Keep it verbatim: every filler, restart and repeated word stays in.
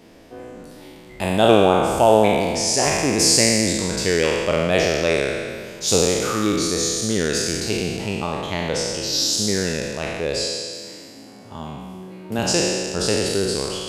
and another one following exactly the same musical material but a measure later, so that it creates this smear as if you're taking paint on the canvas and just smearing it like this. Um, and that's it for Sacred Spirit Source.